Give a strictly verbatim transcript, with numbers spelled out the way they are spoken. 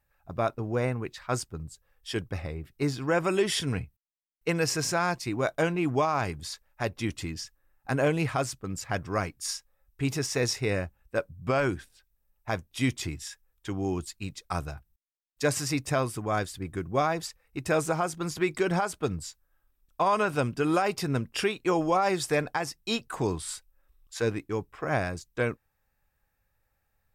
about the way in which husbands should behave is revolutionary. In a society where only wives had duties and only husbands had rights, Peter says here that both have duties towards each other. Just as he tells the wives to be good wives, he tells the husbands to be good husbands. Honor them, delight in them, treat your wives then as equals, so that your prayers don't